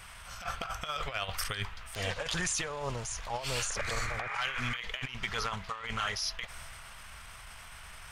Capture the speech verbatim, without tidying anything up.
Well, three, four. At least you're honest. Honest. I didn't make any because I'm very nice.